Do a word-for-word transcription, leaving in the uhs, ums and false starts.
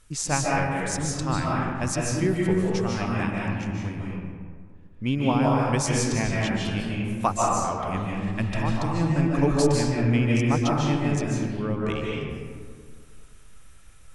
He sat there for some time, as if fearful of trying that engine wing. Meanwhile, Missus Standish came, fussed about him, and talked to him and coaxed him and made as much of him as if he were a baby.